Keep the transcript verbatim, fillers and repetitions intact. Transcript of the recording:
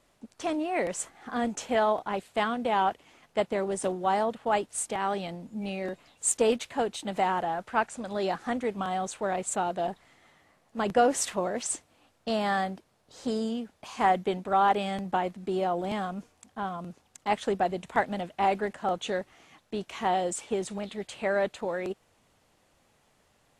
ten years until I found out that there was a wild white stallion near Stagecoach, Nevada, approximately a hundred miles where I saw the my ghost horse, and he had been brought in by the B L M, um, actually by the Department of Agriculture, because his winter territory